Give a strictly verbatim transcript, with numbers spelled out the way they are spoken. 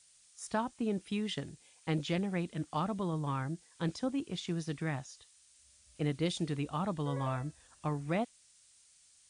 Stop the infusion and generate an audible alarm until the issue is addressed. In addition to the audible alarm, a red